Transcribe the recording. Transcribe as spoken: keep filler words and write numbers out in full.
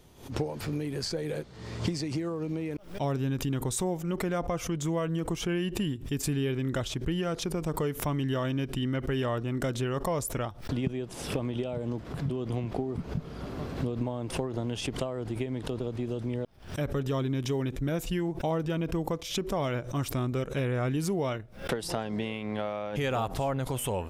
important for me to say that he's a hero to me. Ardhjen e tij në Kosovë nuk e la pa shfrytzuar një kushëri i tij, i cili erdhi nga Shqipëria që të takojë familjarin e tij me përjardhjen nga Gjirokastra. Lidhjet familjare nuk duhet humb kur, duhet marrën të forta në shqiptarët, i kemi këto tradita të mira. E për djalin e Gjonit Matthew, ardhja në tokat shqiptare është ndër e realizuar. Hera e parë në Kosovë.